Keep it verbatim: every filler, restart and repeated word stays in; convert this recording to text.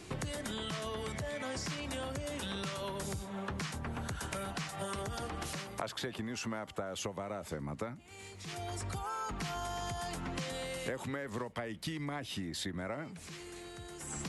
Ας ξεκινήσουμε από τα σοβαρά θέματα. Έχουμε ευρωπαϊκή μάχη σήμερα.